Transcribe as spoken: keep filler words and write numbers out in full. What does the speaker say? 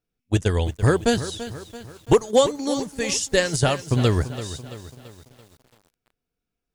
with their own purpose, but one little fish stands out from the rest.